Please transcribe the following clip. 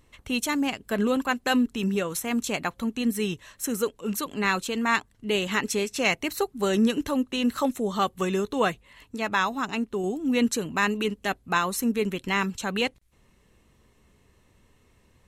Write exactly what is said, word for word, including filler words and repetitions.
thì cha mẹ cần luôn quan tâm tìm hiểu xem trẻ đọc thông tin gì, sử dụng ứng dụng nào trên mạng để hạn chế trẻ tiếp xúc với những thông tin không phù hợp với lứa tuổi. Nhà báo Hoàng Anh Tú, nguyên trưởng ban biên tập báo Sinh viên Việt Nam cho biết.